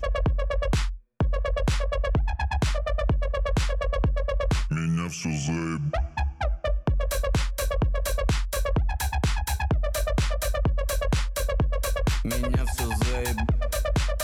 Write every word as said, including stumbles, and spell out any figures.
Меня все заеб... Меня все заеб...